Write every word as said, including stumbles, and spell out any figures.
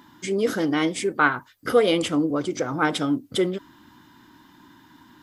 就是你很难去把科研成果去转化成真正